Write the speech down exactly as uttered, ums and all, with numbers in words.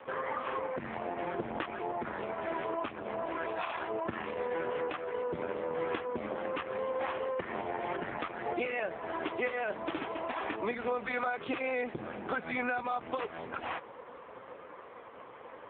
Yeah, yeah, niggas wanna be my kin, pussy not my folks.